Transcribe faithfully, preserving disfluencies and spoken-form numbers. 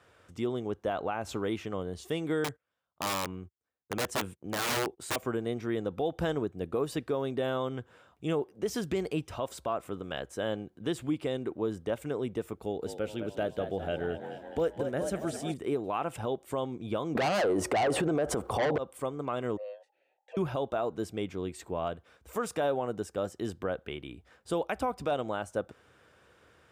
dealing with that laceration on his finger. Um, the Mets have now suffered an injury in the bullpen with Nogosek going down. You know, this has been a tough spot for the Mets, and this weekend was definitely difficult, especially with that doubleheader. But the Mets have received a lot of help from young guys, guys who the Mets have called up from the minor league to help out this Major League squad. The first guy I want to discuss is Brett Baty. So I talked about him last episode.